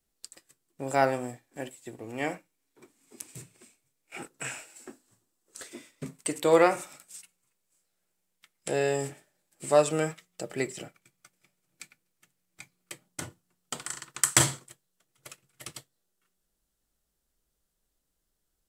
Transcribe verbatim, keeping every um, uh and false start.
βγάλαμε αρκετή βρωμιά. Και τώρα ε, βάζουμε τα πλήκτρα.